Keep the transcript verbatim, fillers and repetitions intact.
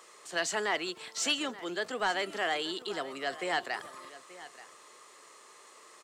l'escenari sigui un punt de trobada entre la I i l'avui del teatre.